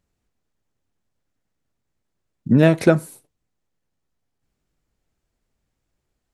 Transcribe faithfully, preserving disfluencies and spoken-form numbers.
Ja, klar.